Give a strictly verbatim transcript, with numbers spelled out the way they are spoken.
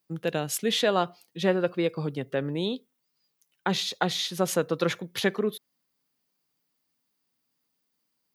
teda slyšela, že je to takový jako hodně temný, až, až zase to trošku překrucu.